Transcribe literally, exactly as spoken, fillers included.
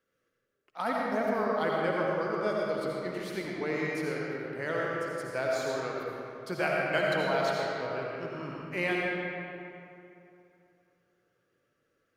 I've never, I've never heard of that. That was an interesting way to compare it to, to that sort of, to that mental aspect of it. Mm-hmm. And